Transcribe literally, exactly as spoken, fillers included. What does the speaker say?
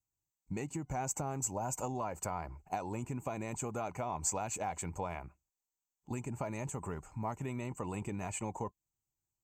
Make your pastimes last a lifetime at lincolnfinancial.com slash action plan. Lincoln Financial Group, marketing name for Lincoln National Corporation.